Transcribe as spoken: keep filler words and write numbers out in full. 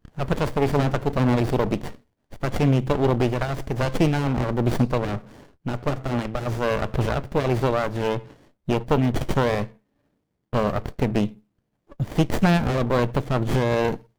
A počas kedy sa dá takúto analýzu robiť? Stačí mi to urobiť raz, keď začínam, alebo by som to mal na kvartálnej báze akože aktualizovať, že je to niečo, čo je ako keby fixné, alebo je to fakt, že